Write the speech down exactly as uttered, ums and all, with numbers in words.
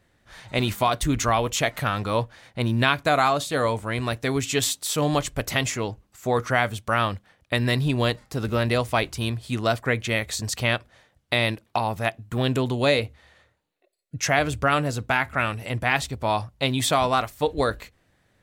And he fought to a draw with Cheick Kongo, and he knocked out Alistair Overeem. Like, there was just so much potential for Travis Browne. And then he went to the Glendale Fight Team. He left Greg Jackson's camp, and all that dwindled away. Travis Browne has a background in basketball, and you saw a lot of footwork